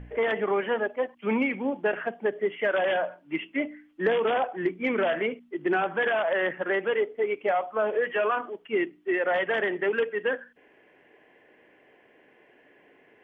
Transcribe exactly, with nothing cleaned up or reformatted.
يا روجانك تنيبو درختنا الشرايا دشتي لورا لإمرالي دنافرا ريبري تيكي عطلاه إجلان وكي رايدار دولة ده